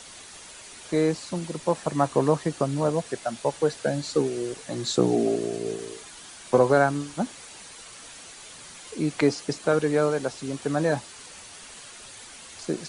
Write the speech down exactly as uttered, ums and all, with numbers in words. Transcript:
que es un grupo farmacológico nuevo que tampoco está en su en su programa y que es, está abreviado de la siguiente manera. Se,